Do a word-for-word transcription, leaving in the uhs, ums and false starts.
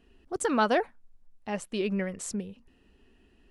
"What's a mother?" asked the ignorant Smee.